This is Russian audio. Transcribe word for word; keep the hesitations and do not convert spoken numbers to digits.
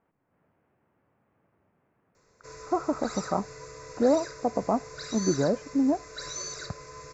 Ха-ха-ха-ха-ха. Клево, па-па-па, убегаешь от меня?